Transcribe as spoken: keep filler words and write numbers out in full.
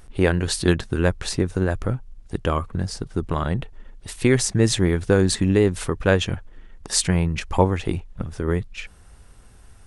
He understood the leprosy of the leper, the darkness of the blind, the fierce misery of those who live for pleasure, the strange poverty of the rich.